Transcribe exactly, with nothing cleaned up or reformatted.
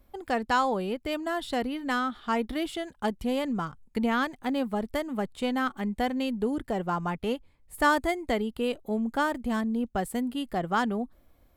અવલોકનકર્તાઓએ તેમના શરીરના હાઇડ્રેશન અધ્યયનમાં જ્ઞાન અને વર્તન વચ્ચેના અંતરને દૂર કરવા માટે સાધન તરીકે ઓમકાર ધ્યાનની પસંદગી કરવાનું